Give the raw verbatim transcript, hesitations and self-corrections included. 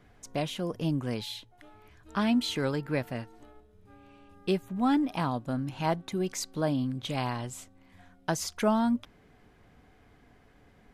Special English. I'm Shirley Griffith. If one album had to explain jazz, a strong